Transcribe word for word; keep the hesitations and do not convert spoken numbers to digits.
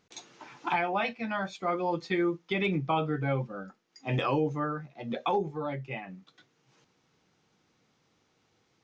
I liken our struggle to getting buggered over, and over, and over again.